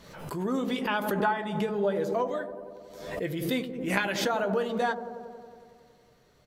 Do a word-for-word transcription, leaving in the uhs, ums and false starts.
Groovy Aphrodite giveaway is over. If you think you had a shot at winning that,